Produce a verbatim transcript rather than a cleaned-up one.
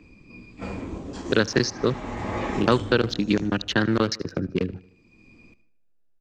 Tras esto, Lautaro siguió marchando hacia Santiago.